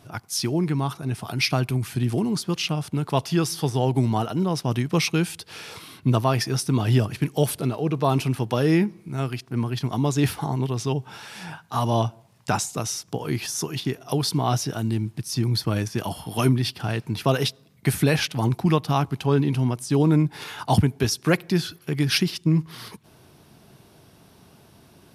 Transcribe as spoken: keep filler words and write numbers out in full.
Aktion gemacht, eine Veranstaltung für die Wohnungswirtschaft, ne? Quartiersversorgung mal anders war die Überschrift. Und da war ich das erste Mal hier. Ich bin oft an der Autobahn schon vorbei, ne? Wenn wir Richtung Ammersee fahren oder so. Aber dass das bei euch solche Ausmaße annimmt, beziehungsweise auch Räumlichkeiten. Ich war da echt geflasht, war ein cooler Tag mit tollen Informationen, auch mit Best-Practice-Geschichten.